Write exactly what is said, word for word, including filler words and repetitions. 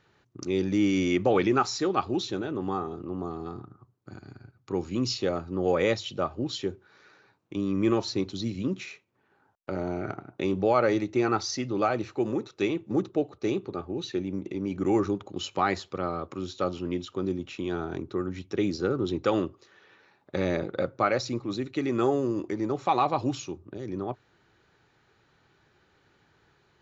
ele, bom, ele nasceu na Rússia, né, numa, numa é, província no oeste da Rússia, em mil novecentos e vinte. Uh, embora ele tenha nascido lá, ele ficou muito tempo, muito pouco tempo na Rússia. Ele emigrou junto com os pais para os Estados Unidos quando ele tinha em torno de três anos. Então, é, é, parece inclusive que ele não, ele não falava russo, né? Ele não